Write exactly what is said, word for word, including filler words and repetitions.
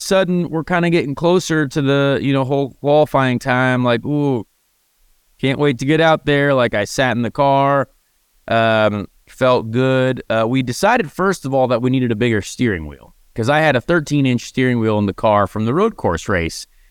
sudden we're kind of getting closer to the, you know, whole qualifying time. Like, ooh, can't wait to get out there. Like, I sat in the car, um, felt good. Uh, we decided, first of all, that we needed a bigger steering wheel because I had a thirteen inch steering wheel in the car from the road course race.